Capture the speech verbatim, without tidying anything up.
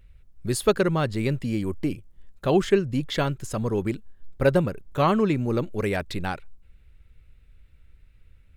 விஸ்வகர்மா ஜெயந்தியையொட்டி கௌஷல் தீக்ஷாந்த் சமரோவில் பிரதமர் காணொலி மூலம் உரையாற்றினார்.